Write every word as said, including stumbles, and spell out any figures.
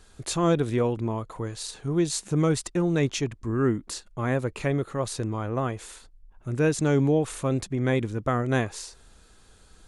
I'm tired of the old Marquis, who is the most ill-natured brute I ever came across in my life, and there's no more fun to be made of the Baroness.